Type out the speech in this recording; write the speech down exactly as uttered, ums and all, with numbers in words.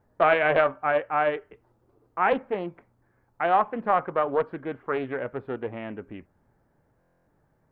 I, I have I I I think I often talk about what's a good Frasier episode to hand to people.